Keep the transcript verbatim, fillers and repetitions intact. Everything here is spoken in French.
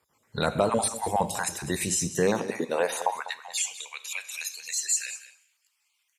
La balance courante reste déficitaire et une réforme des pensions de retraite reste nécessaire.